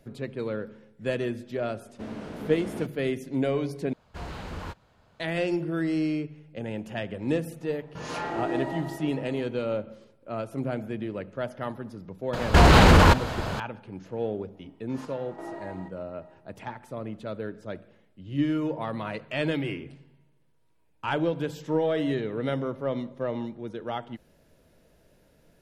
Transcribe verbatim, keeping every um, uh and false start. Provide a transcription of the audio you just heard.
in particular that is just face-to-face, nose-to-nose, angry and antagonistic. Uh, and if you've seen any of the, uh, sometimes they do like press conferences beforehand, almost get out of control with the insults and the attacks on each other. It's like, you are my enemy. I will destroy you. Remember from, from was it Rocky?